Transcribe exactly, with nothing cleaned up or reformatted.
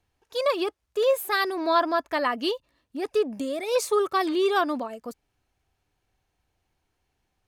किन यति सानो मर्मतका लागि यति धेरै शुल्क लिइरहनु भएको छ?